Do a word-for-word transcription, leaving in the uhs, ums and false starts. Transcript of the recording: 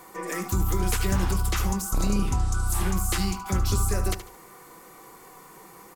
Ey, du würdest gerne, doch du kommst nie zu dem Sieg. Punches, ja, das